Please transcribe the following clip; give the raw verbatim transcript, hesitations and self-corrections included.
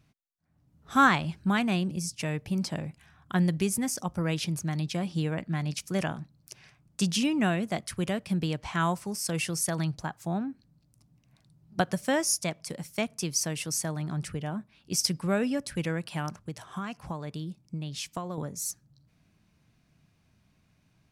Hi, my name is Jo Pinto. I'm the Business Operations Manager here at Manage Flitter. Did you know that Twitter can be a powerful social selling platform? But the first step to effective social selling on Twitter is to grow your Twitter account with high-quality niche followers.